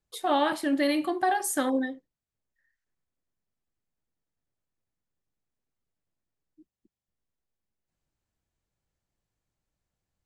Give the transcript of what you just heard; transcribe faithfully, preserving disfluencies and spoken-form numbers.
Forte, não tem nem comparação, né?